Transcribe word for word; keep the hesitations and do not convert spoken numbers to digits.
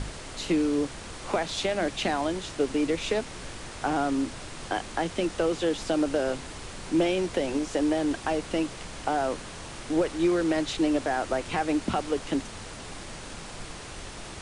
to question or challenge the leadership. Um, I, I think those are some of the main things. And then I think uh, what you were mentioning about like having public